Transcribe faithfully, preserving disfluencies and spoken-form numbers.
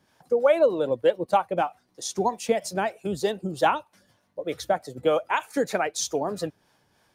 to wait a little bit. We'll talk about the storm chance tonight, who's in, who's out, what we expect as we go after tonight's storms, and